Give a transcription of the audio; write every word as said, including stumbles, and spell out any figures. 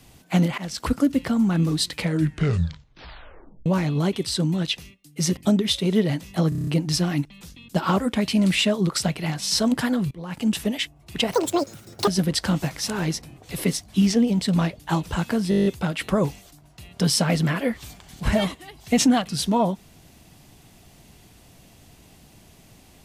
and it has quickly become my most carried pen. Why I like it so much is its understated and elegant design. The outer titanium shell looks like it has some kind of blackened finish, which I think, because of its compact size, it fits easily into my Alpaca Zip Pouch Pro. Does size matter? Well, it's not too small.